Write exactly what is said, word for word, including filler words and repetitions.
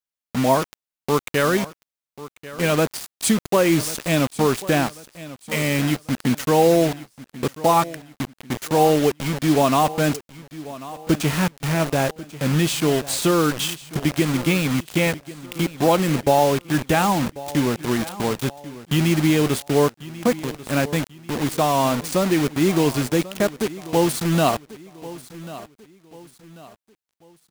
mark per carry. You know, that's two plays and a first down. And you can control the clock, you can control what you do on offense, but you have to have that initial surge to begin the game. You can't keep running the ball if you're down two or three scores. You need to be able to score quickly. And I think what we saw on Sunday with the Eagles is they kept it close enough